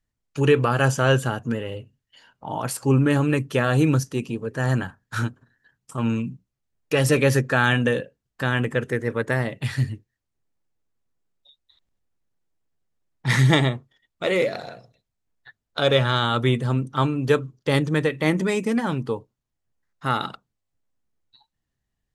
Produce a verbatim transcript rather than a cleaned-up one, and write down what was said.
पूरे बारह साल साथ में रहे। और स्कूल में हमने क्या ही मस्ती की पता है ना। हम कैसे कैसे कांड कांड करते थे पता है। अरे अरे हाँ, अभी हम हम जब टेंथ में थे, टेंथ में ही थे ना हम तो। हाँ